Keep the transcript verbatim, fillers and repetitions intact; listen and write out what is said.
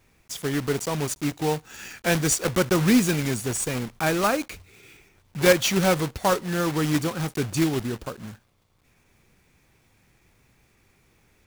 for you, but it's almost equal. And this, but the reasoning is the same. I like that you have a partner where you don't have to deal with your partner.